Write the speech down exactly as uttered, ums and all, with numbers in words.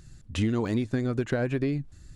Do you know anything of the tragedy?